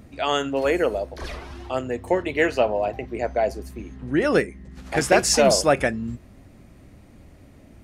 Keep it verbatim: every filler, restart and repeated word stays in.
on the later level. On the Courtney Gears level, I think we have guys with feet. Really? Because that seems so. like a